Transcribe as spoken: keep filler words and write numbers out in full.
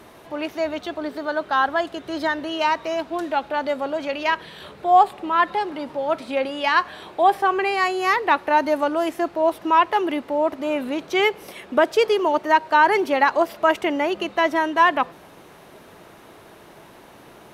Police दे विच police दे वल्लों कार्रवाई की जाती है तो हुण डॉक्टरां दे वल्लों जिहड़ी आ पोस्टमार्टम रिपोर्ट जिहड़ी आ वो सामने आई है। डॉक्टरां दे वल्लों इस पोस्टमार्टम रिपोर्ट दे विच बच्ची दी मौत दा कारण जिहड़ा वो स्पष्ट नहीं किया जाता।